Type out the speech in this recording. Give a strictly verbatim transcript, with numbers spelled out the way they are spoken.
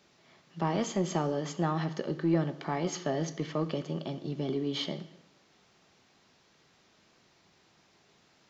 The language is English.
Buyers and sellers now have to agree on a price first before getting an evaluation.